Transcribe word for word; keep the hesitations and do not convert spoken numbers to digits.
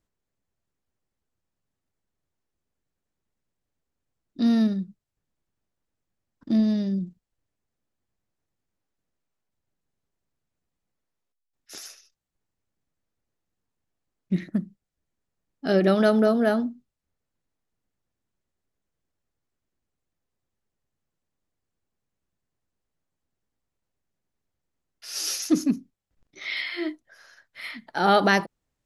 Ừ. Ừ. Ừ, đúng đúng đúng đúng. Ờ, bà